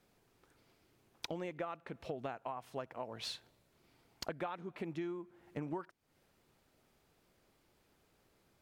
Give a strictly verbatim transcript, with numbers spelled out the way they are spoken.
Only a God could pull that off like ours. A God who can do and work